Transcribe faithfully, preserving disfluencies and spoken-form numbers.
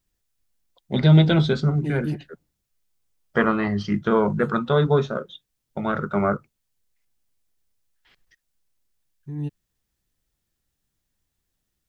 Últimamente no estoy haciendo mucho Y, y- ejercicio, pero necesito, de pronto hoy voy, ¿sabes? Como a retomar. y